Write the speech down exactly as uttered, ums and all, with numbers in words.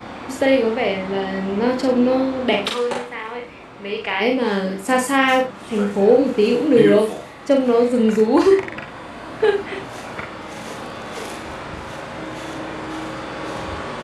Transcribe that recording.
Xây có vẻ là nó trông nó đẹp hơn hay sao ấy. Mấy cái mà xa xa thành phố một tí cũng được, trông nó rừng rú.